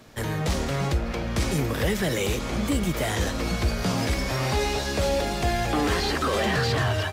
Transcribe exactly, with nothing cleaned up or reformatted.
עם רבע לדיגיטל. מה שקורה עכשיו.